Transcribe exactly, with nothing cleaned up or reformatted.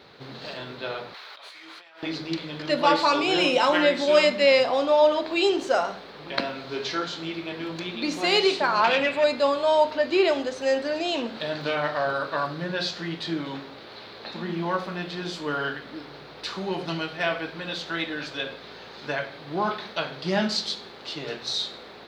And uh, a few families needing a new Câteva place familii to live au nevoie soon. de o nouă locuință. And the church needing a new meeting Biserica place. are nevoie de o nouă clădire unde să ne întâlnim. And our, our, our ministry to three orphanages where two of them have administrators that that work against kids.